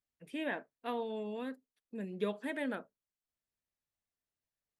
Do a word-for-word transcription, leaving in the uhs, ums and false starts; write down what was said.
ที่แบบเอา เหมือนยกให้เป็นแบบ